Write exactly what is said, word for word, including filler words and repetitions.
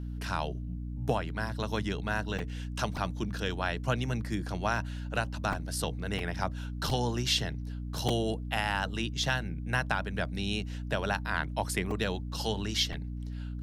ข่าวบ่อยมากแล้วก็เยอะมากเลยทำความคุ้นเคยไว้เพราะนี่มันคือคำว่ารัฐบาลผสมนั่นเองนะครับ coalition coalition หน้าตาเป็นแบบนี้แต่เวลาอ่านออกเสียงเร็ว coalition